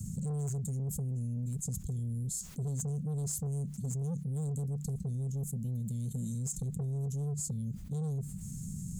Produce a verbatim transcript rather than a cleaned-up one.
and he's a game fan and likes his players, but he's not really smart. He's not really good with technology for being a guy who is technology, so, you know,